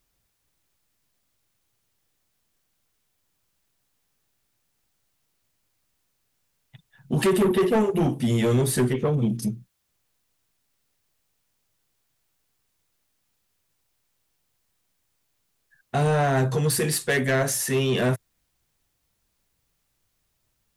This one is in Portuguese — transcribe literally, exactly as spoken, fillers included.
O que que, o que que é um dupe? Eu não sei o que que é um dupe. Ah, como se eles pegassem a...